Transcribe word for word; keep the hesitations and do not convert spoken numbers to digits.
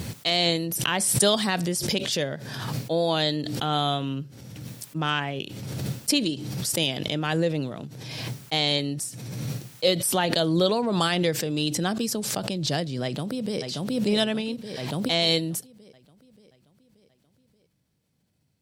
And I still have this picture on um, my T V stand in my living room. And it's like a little reminder for me to not be so fucking judgy. Like, don't be a bitch. Like, don't be a bitch. You know what I mean? Like, don't be. And